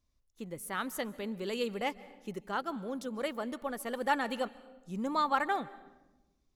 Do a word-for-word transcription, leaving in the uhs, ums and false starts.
இந்த Samsung pen விலையை விட இதுக்காக மூன்று முறை வந்து போன செலவு தான் அதிகம். இன்னுமா வரணும்?